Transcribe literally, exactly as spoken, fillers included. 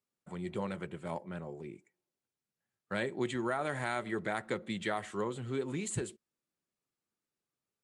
when you don't have a developmental league, right? Would you rather have your backup be Josh Rosen, who at least has